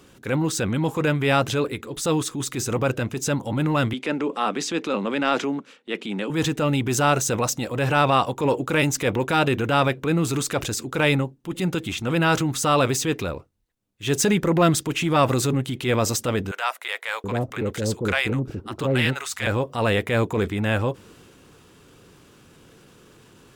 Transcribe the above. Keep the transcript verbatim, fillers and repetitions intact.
Kreml se mimochodem vyjádřil i k obsahu schůzky s Robertem Ficem o minulém víkendu a vysvětlil novinářům, jaký neuvěřitelný bizár se vlastně odehrává okolo ukrajinské blokády dodávek plynu z Ruska přes Ukrajinu. Putin totiž novinářům v sále vysvětlil, že celý problém spočívá v rozhodnutí Kyjeva zastavit dodávky jakéhokoliv plynu přes Ukrajinu, a to nejen ruského, ale jakéhokoliv jiného,